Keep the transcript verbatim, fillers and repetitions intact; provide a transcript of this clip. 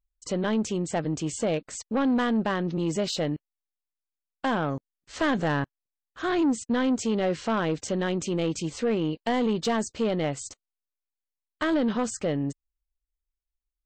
to nineteen seventy-six, one-man band musician. Earl Feather Hines nineteen oh five to nineteen eighty-three, early jazz pianist. Alan Hoskins